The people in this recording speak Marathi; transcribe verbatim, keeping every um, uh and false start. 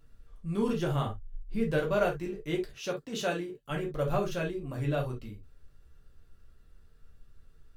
नूरजहाँ ही दरबारातील एक शक्तिशाली आणि प्रभावशाली महिला होती.